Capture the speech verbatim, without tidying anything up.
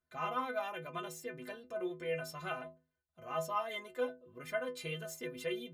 कारागारगमनस्य विकल्परूपेण सः रासायनिकवृषणछेदस्य विषयी